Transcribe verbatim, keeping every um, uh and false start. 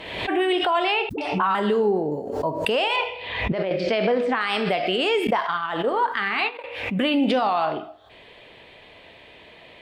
What we will call it? Aloo. Okay. The vegetables rhyme, that is the aloo and brinjal.